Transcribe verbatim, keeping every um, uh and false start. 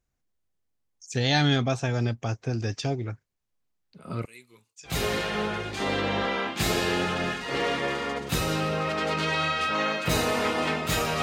Sí, a mí me pasa con el pastel de choclo. Ah, rico. Sí.